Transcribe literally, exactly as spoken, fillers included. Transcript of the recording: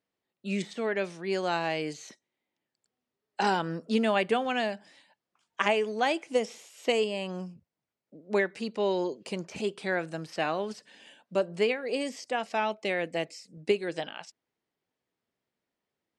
you sort of realize, um, you know, I don't want to, I like this saying where people can take care of themselves, but there is stuff out there that's bigger than us.